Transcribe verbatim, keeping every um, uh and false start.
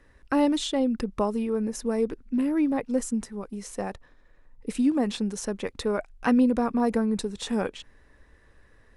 I am ashamed to bother you in this way, but Mary might listen to what you said. If you mentioned the subject to her, I mean about my going into the church,